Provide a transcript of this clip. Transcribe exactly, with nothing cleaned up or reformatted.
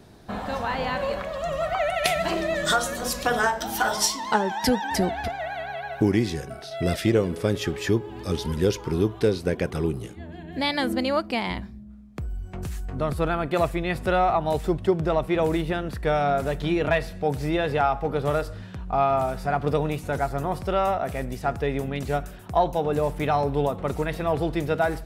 Has d'esperar que faci. El Xup-Xup. Orígens, la fira on fan xup-xup els millors productes de Catalunya. Nenes, veniu a què? Doncs tornem aquí a la finestra amb el xup-xup de la fira Orígens, que d'aquí res, pocs dies, ja poques hores, serà protagonista a casa nostra, aquest dissabte i diumenge, al pavelló Firal d'Olot. Per conèixer els últims detalls